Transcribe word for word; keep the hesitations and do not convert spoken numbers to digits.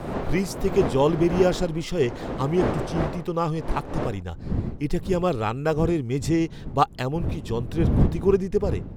Fridge থেকে জল বেরিয়ে আসার বিষয়ে আমি একটু চিন্তিত না হয়ে থাকতে পারি না। এটা কি আমার রান্নাঘরের মেঝে বা এমনকি যন্ত্রের ক্ষতি করে দিতে পারে?